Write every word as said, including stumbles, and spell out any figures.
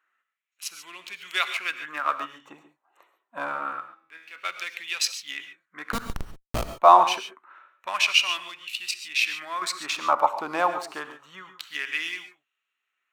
cette volonté d'ouverture et de vulnérabilité, euh, d'être capable d'accueillir ce qui est, mais comme, pas, en ch- pas en cherchant à modifier ce qui est chez moi, ou ce qui est chez ma partenaire, ou ce qu'elle dit, ou qui elle est, ou